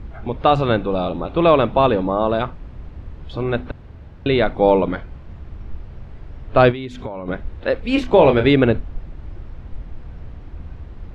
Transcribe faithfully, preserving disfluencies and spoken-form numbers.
Mutta tasainen tulee olemaan. Tulee olemaan paljon maaleja. Sanon, että neljä kolme. Tai viisi kolme. viisi kolme viimeinen.